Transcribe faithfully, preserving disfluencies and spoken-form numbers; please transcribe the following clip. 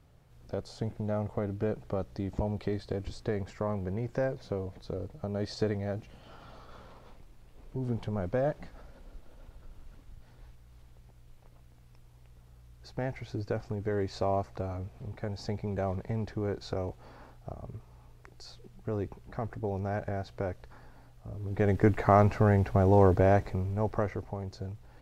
That's sinking down quite a bit, but the foam cased edge is staying strong beneath that, so it's a, a nice sitting edge. Moving to my back. This mattress is definitely very soft. Uh, I'm kind of sinking down into it, so um, it's really comfortable in that aspect. Um, I'm getting good contouring to my lower back and no pressure points in